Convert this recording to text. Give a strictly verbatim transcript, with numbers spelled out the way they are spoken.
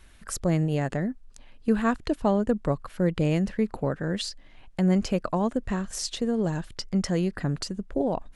explained the other. "You have to follow the brook for a day and three quarters, and then take all the paths to the left until you come to the pool.